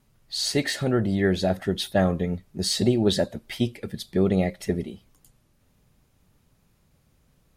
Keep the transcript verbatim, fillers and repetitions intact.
Six hundred years after its founding, the city was at the peak of its building activity.